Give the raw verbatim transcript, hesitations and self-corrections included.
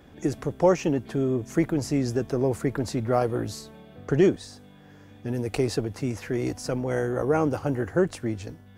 is proportionate to frequencies that the low-frequency drivers produce. And in the case of a T three, it's somewhere around the one hundred hertz region.